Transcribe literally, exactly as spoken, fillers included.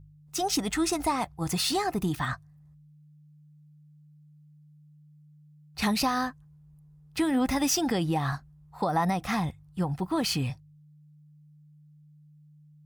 惊喜地出现在我最需要的地方。长沙，正如他的性格一样，火辣耐看，永不过时。